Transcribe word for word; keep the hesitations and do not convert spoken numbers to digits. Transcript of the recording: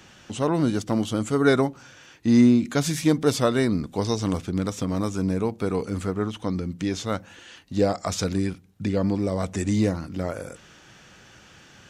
Los álbumes ya estamos en febrero y casi siempre salen cosas en las primeras semanas de enero, pero en febrero es cuando empieza ya a salir, digamos, la batería, la,